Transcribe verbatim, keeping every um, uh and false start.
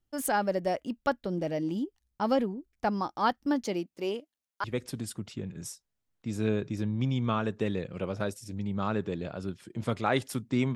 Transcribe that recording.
ಎರಡು ಸಾವಿರದ ಇಪ್ಪತ್ತೊಂದರಲ್ಲಿ ಅವರು ತಮ್ಮ ಆತ್ಮಚರಿತ್ರೆ wegzudiskutieren ist. Diese, diese minimale Delle, oder was heißt diese minimale Delle? Also im Vergleich zu dem,